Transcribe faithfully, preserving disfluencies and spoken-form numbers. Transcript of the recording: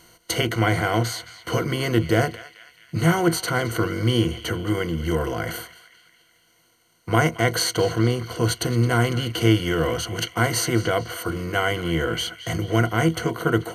take my house, put me into debt. Now it's time for me to ruin your life. My ex stole from me close to ninety K euros, which I saved up for nine years. And when I took her to court,